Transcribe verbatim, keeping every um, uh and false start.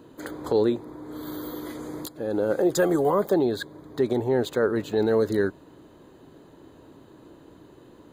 pulley. And uh, anytime you want, then you just dig in here and start reaching in there with your